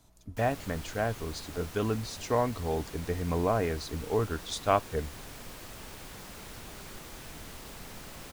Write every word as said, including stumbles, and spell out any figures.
Batman travels to the villain's stronghold in the Himalayas in order to stop him.